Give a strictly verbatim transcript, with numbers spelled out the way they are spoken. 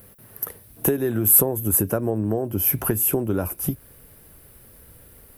Tel est le sens de cet amendement de suppression de l'article